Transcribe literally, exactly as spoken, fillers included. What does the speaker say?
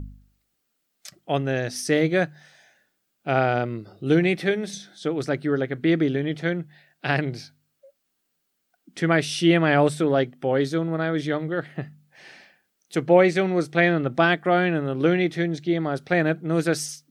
on the Sega um, Looney Tunes. So it was like you were like a baby Looney Tune. And to my shame, I also liked Boyzone when I was younger. So Boyzone was playing in the background, and the Looney Tunes game, I was playing it. And there was a